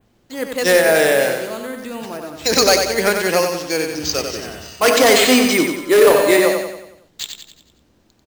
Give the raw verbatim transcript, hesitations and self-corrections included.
You're a pitcher. Yeah, yeah, yeah. You want to do them? Why don't you? Like three hundred homes is gonna do something. Mikey, I saved you. Yo, yo, yo, yo.